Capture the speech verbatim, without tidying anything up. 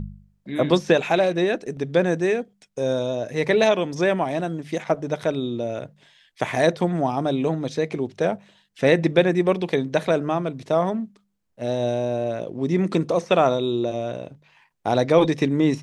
امم. بص، هي الحلقه ديت الدبانه ديت آه، هي كان لها رمزيه معينه ان في حد دخل آه، في حياتهم وعمل لهم مشاكل وبتاع. فهي الدبانه دي برضو كانت داخله المعمل بتاعهم. آه، ودي ممكن تاثر على ال- على جوده الميز